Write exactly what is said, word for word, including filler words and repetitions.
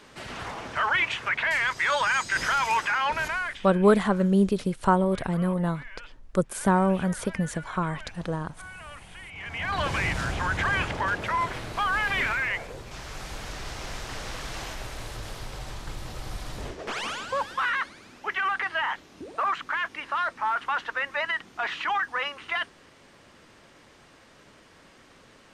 To reach the camp, you'll have to travel down an axe. What would have immediately followed, I know not, but sorrow and sickness of heart at last. Any elevators or transport tubes or anything. Would you look at that? Those crafty Tharpods must have invented a short-range jet